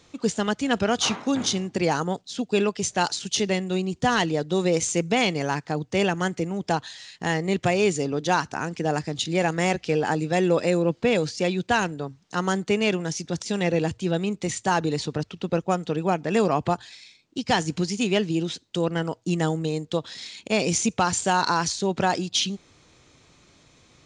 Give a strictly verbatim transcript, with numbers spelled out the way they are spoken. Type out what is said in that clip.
Questa mattina però ci concentriamo su quello che sta succedendo in Italia, dove sebbene la cautela mantenuta eh, nel paese, elogiata anche dalla cancelliera Merkel a livello europeo, stia aiutando a mantenere una situazione relativamente stabile, soprattutto per quanto riguarda l'Europa, i casi positivi al virus tornano in aumento e, e si passa a sopra i cinque